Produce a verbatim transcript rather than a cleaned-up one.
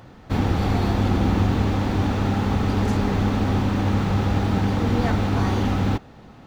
เงียบไป